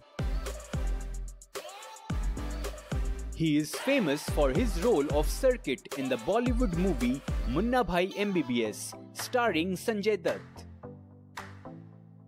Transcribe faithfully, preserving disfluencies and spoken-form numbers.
He is famous for his role of Circuit in the Bollywood movie Munna Bhai M B B S, starring Sanjay Dutt.